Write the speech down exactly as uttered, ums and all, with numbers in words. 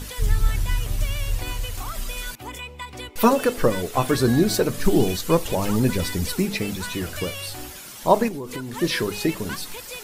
Final Cut Pro offers a new set of tools for applying and adjusting speed changes to your clips. I'll be working with this short sequence.